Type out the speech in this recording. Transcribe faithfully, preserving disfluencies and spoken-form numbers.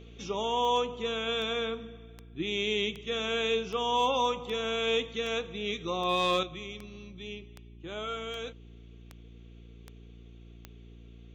Ζώκε, δίκαι ζώκε και διγάδιν δι και